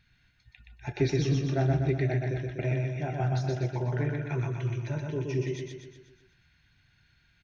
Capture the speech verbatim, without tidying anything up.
Aquest és un tràmit de caràcter previ abans de recórrer a l'autoritat o jurisdicció.